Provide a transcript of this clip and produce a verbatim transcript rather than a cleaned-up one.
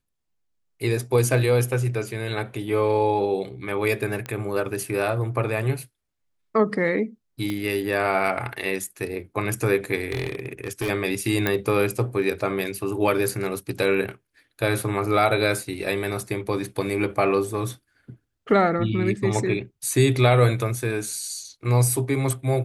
Y después salió esta situación en la que yo me voy a tener que mudar de ciudad un par de años. Ok. Y ella, este, con esto de que estudia medicina y todo esto, pues ya también sus guardias en el hospital cada vez son más largas y hay menos tiempo disponible para los dos. Claro, muy Y como difícil. que, sí, claro, entonces no supimos cómo